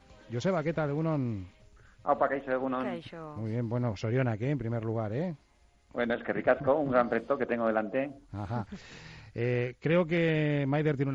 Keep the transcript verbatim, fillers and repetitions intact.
Joseba, ¿qué tal? Egunon. Aupa, kaixo, egunon. Kaixo. Muy bien, bueno, sorionak, ¿eh? En primer lugar, ¿eh? Bueno, es que ricasco, un gran reto que tengo delante. Ajá. Eh, creo que Maider tiene una